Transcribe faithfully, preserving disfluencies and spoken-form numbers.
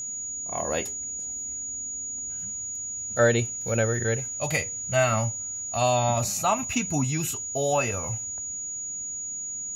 All right. Alrighty, whenever you're ready. Okay, now, uh, some people use oil